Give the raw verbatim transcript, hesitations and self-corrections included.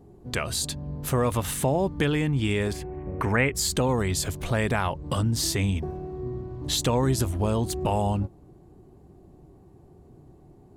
Dust. For over four billion years, great stories have played out unseen. Stories of worlds born,